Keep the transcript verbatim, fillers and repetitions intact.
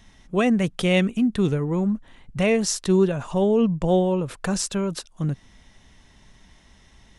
When they came into the room, there stood a whole bowl of custards on a